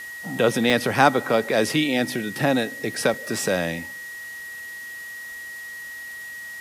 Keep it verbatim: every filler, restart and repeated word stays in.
doesn't answer Habakkuk as he answered the tenant, except to say,